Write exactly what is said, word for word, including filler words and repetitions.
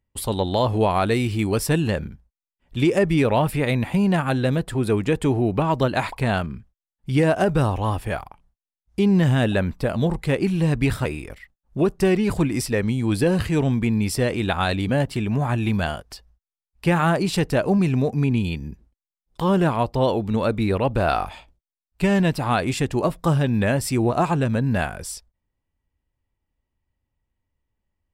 صلى الله عليه وسلم لأبي رافع حين علمته زوجته بعض الأحكام: يا أبا رافع، إنها لم تأمرك إلا بخير، والتاريخ الإسلامي زاخر بالنساء العالمات المعلمات كعائشة أم المؤمنين. قال عطاء بن أبي رباح: كانت عائشة أفقه الناس وأعلم الناس.